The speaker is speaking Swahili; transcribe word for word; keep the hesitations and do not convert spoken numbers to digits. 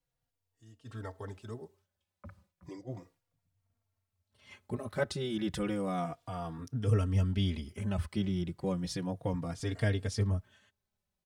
hii kitu inakuwa ni kidogo ni ngumu. Kuna wakati ilitolewa um, dola mia mbili. Nafikiri ilikuwa wamesema kwamba serikali ikasema